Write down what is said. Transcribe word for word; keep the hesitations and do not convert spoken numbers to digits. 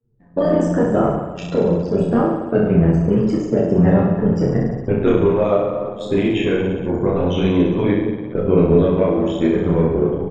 Он мне сказал, что обсуждал во время встречи с Владимиром Путиным. Это была встреча по продолжению той, которая была в августе этого года.